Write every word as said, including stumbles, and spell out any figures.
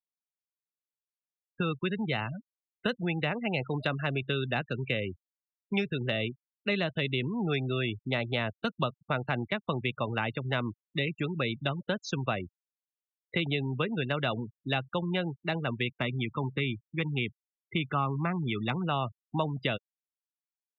Thưa quý thính giả, Tết Nguyên Đán hai không hai tư đã cận kề. Như thường lệ, đây là thời điểm người người, nhà nhà tất bật hoàn thành các phần việc còn lại trong năm để chuẩn bị đón Tết sum vầy. Thế nhưng với người lao động là công nhân đang làm việc tại nhiều công ty, doanh nghiệp thì còn mang nhiều lắng lo, mong chờ.